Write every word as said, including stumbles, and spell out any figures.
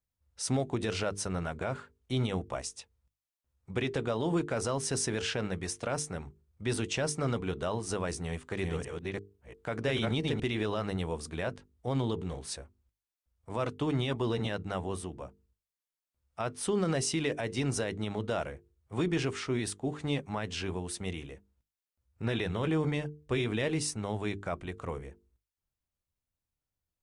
Смог удержаться на ногах и не упасть. Бритоголовый казался совершенно бесстрастным, безучастно наблюдал за вознёй в коридоре. Когда Энита перевела на него взгляд, он улыбнулся. Во рту не было ни одного зуба. Отцу наносили один за одним удары, выбежавшую из кухни мать живо усмирили. На линолеуме появлялись новые капли крови.